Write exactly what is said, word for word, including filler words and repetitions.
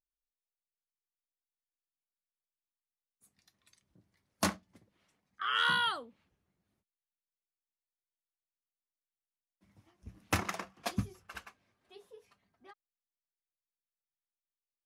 Ow! This is, this is,